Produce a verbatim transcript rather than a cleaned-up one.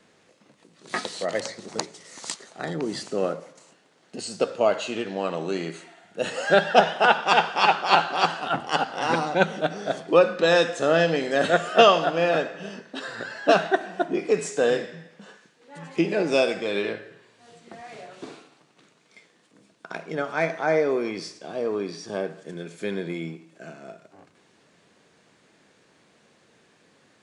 Surprisingly. I always thought, this is the part she didn't want to leave. What bad timing that. Oh man. You can stay. He knows how to get here. I, you know, I, I always I always had an affinity uh,